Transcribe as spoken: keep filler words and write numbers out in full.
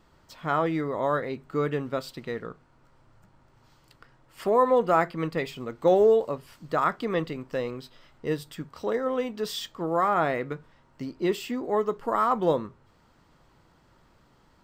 It's how you are a good investigator. Formal documentation. The goal of documenting things is to clearly describe the issue or the problem.